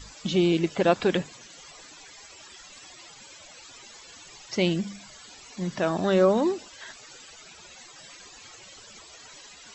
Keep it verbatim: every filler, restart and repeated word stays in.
De literatura. Sim. Então eu